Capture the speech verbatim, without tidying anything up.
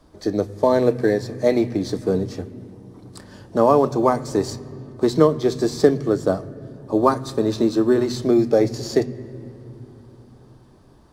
in the final appearance of any piece of furniture. Now I want to wax this, but it's not just as simple as that. A wax finish needs a really smooth base to sit